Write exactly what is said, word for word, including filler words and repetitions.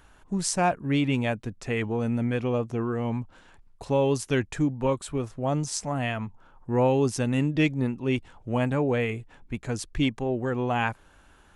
who sat reading at the table in the middle of the room, closed their two books with one slam, rose and indignantly went away because people were laughing.